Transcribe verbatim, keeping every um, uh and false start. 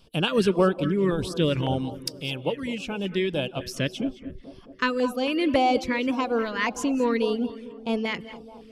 And I was at work, and you were still at home. And what were you trying to do that upset you? I was laying in bed trying to have a relaxing morning, and that